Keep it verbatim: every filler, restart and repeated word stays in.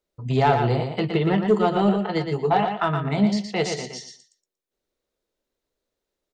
Viable, el primer jugador ha de jugar amb menys peces.